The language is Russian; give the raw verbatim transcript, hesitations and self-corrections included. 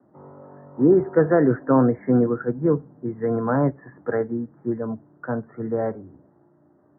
Ей сказали, что он еще не выходил и занимается с правителем канцелярии.